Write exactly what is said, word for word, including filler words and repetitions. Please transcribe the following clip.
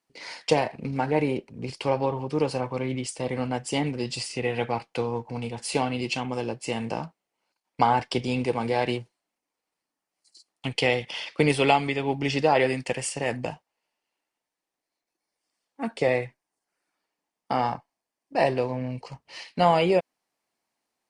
Cioè, magari il tuo lavoro futuro sarà quello di stare in un'azienda e di gestire il reparto comunicazioni, diciamo, dell'azienda? Marketing, magari. Ok, quindi sull'ambito pubblicitario ti interesserebbe? Ok, ah, bello comunque. No, io